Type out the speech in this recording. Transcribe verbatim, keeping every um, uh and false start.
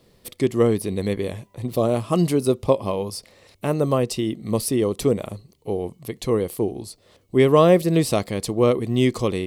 good roads in Namibia and via hundreds of potholes and the mighty Mosi Ottuna, or Victoria Falls, we arrived in Lusaka to work with new colleagues